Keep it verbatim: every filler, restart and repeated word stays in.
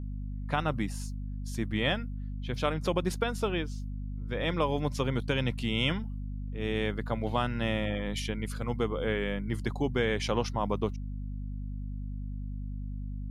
קנאביס סי би אן, שאפשר למצוא בדיספנסריז, והם לרוב מוצרים יותר נקיים, וכמובן שנבחנו, נבדקו בשלוש מעבדות.